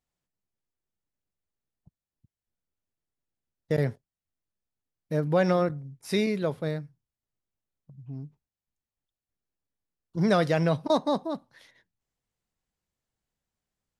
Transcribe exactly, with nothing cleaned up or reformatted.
¿Qué? Eh, bueno, sí, lo fue. Ujú. No, ya no.